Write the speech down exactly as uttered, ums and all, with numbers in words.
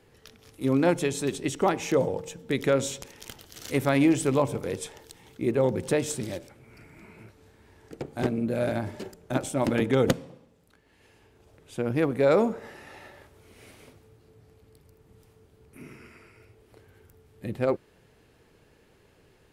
You'll notice that it's quite short, because if I used a lot of it, you'd all be tasting it. And uh, that's not very good. So here we go. It helps.